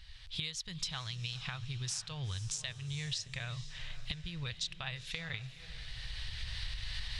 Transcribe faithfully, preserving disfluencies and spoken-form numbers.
He has been telling me how he was stolen seven years ago and bewitched by a fairy.